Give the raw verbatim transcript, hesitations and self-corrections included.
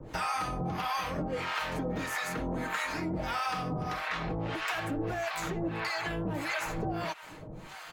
are. This is who we really are. We got the magic in our history.